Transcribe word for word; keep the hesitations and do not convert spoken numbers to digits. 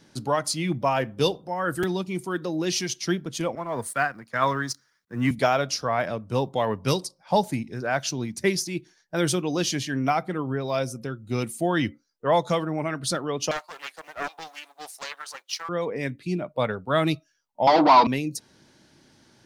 is brought to you by Built Bar. If you're looking for a delicious treat, but you don't want all the fat and the calories, then you've got to try a Built Bar. With Built, healthy is actually tasty, and they're so delicious, you're not going to realize that they're good for you. They're all covered in one hundred percent real chocolate. They come in unbelievable flavors like churro and peanut butter brownie, all while maintaining